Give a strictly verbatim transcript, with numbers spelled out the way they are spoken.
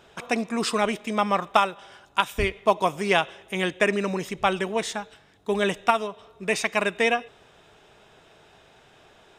hasta incluso una víctima mortal hace pocos días en el término municipal de Huesa, con el estado de esa carretera.